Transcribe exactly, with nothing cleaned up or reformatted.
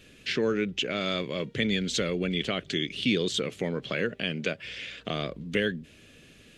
shortage of opinions uh, when you talk to Heels, a former player, and uh, uh, very